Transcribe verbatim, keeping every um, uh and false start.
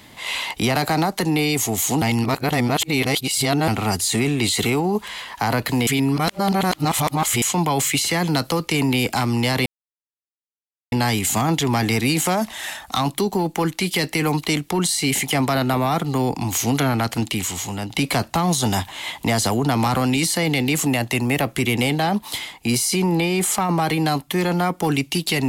Iaraka anatin'ny vovony Christiana Rajoelina izy ireo araka ny finimana navamafy fomba ofisialy natao teny amin'ny arena Ivandry Maleriva antoko politika telo amby telopolo sy fikambanana maro no mivondrana anatin'ity vovonan'ity ka tanjona ny azahoana maro anisa eny anivon'ny antenimera pirenena isy ny fahamarinan'ny toerana politika